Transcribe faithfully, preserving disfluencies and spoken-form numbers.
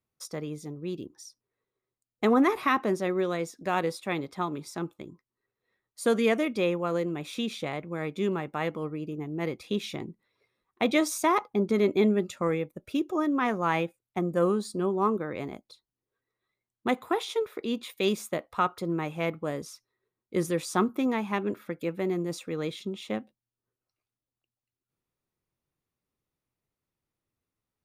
studies and readings. And when that happens, I realize God is trying to tell me something. So the other day, while in my she shed, where I do my Bible reading and meditation, I just sat and did an inventory of the people in my life and those no longer in it. My question for each face that popped in my head was, is there something I haven't forgiven in this relationship?